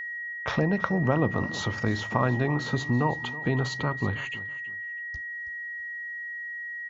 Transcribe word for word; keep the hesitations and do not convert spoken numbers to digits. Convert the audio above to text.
Clinical relevance of these findings has not been established.